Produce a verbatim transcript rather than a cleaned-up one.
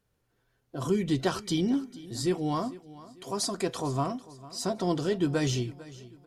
Rue des Tartines, zéro un, trois cent quatre-vingts Saint-André-de-Bâgé